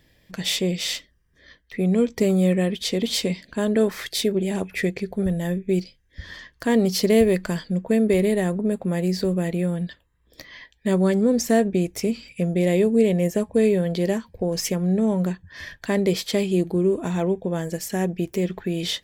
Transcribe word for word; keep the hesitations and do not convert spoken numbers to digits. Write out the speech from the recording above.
Kasheeshe twine oruteekyerwa rukye rukye kandi obufuki buri aha bicweka ikumi na bibiri kandi nikireebeka nikwo embeera eraguma kumara eizooba ryona. Nahabwanyuma omu sabiiti embeera y'obwire neeza kweyongyera kwosya munonga kandi ehikye ahaiguru ahabw'okubanza sabiiti erikwija.